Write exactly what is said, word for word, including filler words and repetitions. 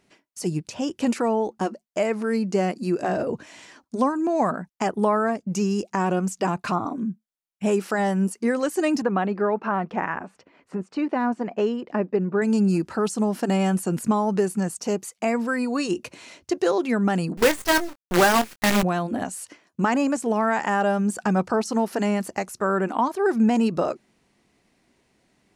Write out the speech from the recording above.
so you take control of every debt you owe. Learn more at laura d adams dot com. Hey friends, you're listening to the Money Girl podcast. Since two thousand eight, I've been bringing you personal finance and small business tips every week to build your money wisdom, wealth, and wellness. My name is Laura Adams. I'm a personal finance expert and author of many books.